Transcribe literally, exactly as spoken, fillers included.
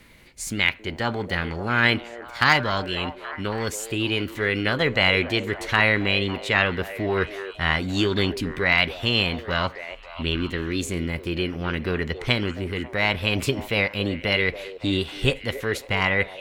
Smacked a double down the line, tie ball game. Nola stayed in for another batter, did retire Manny Machado before uh, yielding to Brad Hand. Well, maybe the reason that they didn't want to go to the pen was because Brad Hand didn't fare any better. He hit the first batter,